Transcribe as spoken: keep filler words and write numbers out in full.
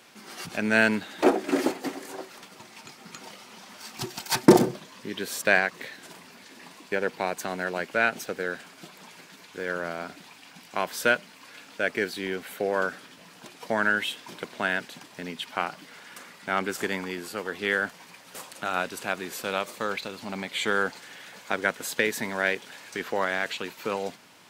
and then you just stack the other pots on there like that, so they're they're uh, offset. That gives you four corners to plant in each pot. Now I'm just getting these over here. Uh, just have these set up first. I just want to make sure I've got the spacing right before I actually fill